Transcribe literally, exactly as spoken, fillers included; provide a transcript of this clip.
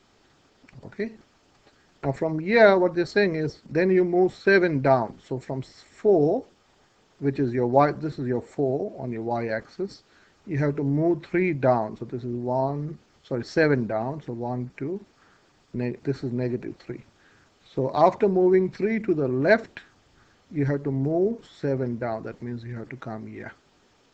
Okay. Now from here, what they're saying is, then you move seven down. So from four, which is your y, this is your four on your y-axis, you have to move three down. So this is one, sorry, seven down. So one, two, this is negative three. So after moving three to the left, you have to move seven down. That means you have to come here.